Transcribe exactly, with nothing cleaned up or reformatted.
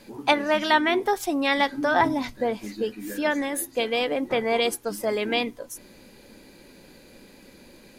El reglamento señala todas las prescripciones que deben tener estos elementos.